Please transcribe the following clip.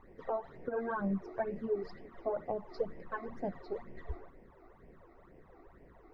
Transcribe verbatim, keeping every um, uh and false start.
of pronouns are used for object concepts.